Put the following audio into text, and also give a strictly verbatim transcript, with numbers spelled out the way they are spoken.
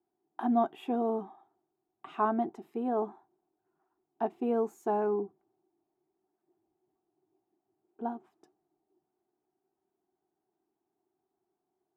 I'm not sure how I'm meant to feel. I feel so loved.